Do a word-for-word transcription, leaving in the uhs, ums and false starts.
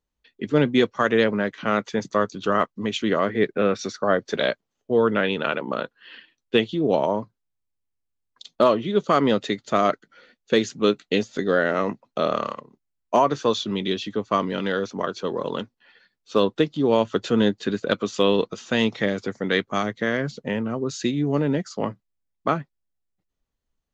If you want to be a part of that when that content starts to drop, make sure y'all hit uh, subscribe to that. four ninety-nine a month. Thank you all. Oh, you can find me on TikTok, Facebook, Instagram, um, all the social medias. You can find me on there as Martell Roland. So thank you all for tuning into this episode of Same Cast Different Day podcast, and I will see you on the next one. Bye.